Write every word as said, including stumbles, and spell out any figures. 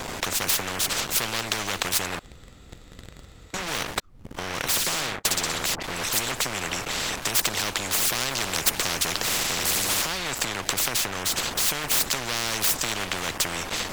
professionals from underrepresented work or aspire to work in the theater community. This can help you find your next project. And if you hire theater professionals, search the Rise Theater Directory.